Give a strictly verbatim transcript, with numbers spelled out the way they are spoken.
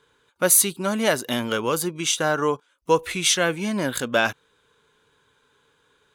و سیگنالی از انقباض بیشتر رو با پیشروی نرخ بهره